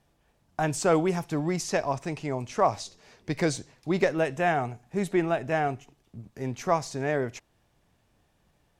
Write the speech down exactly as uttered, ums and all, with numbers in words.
And so we have to reset our thinking on trust, because we get let down. Who's been let down in trust, in an area of trust?